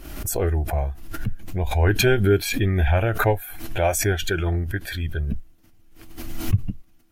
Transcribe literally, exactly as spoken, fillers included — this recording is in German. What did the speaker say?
Europa. Noch heute wird in Harrachov Glasherstellung betrieben.